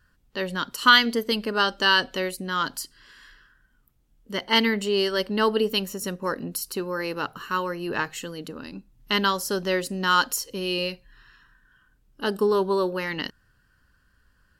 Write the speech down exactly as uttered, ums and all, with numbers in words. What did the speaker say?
There's not time to think about that. There's not the energy. Like, nobody thinks it's important to worry about how are you actually doing. And also there's not a a global awareness.